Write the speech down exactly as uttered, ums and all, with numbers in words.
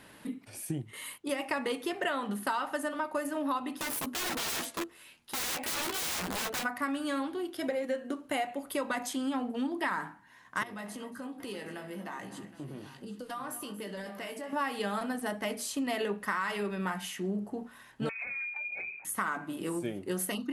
Sim. E acabei quebrando. Tava fazendo uma coisa, um hobby que eu super gosto, que é caminhar. Eu tava caminhando e quebrei o dedo do pé porque eu bati em algum lugar. Ah, eu bati no canteiro, na verdade. Então, assim, Pedro, até de Havaianas, até de chinelo eu caio, eu me machuco. Não, sabe? Eu, Sim. eu sempre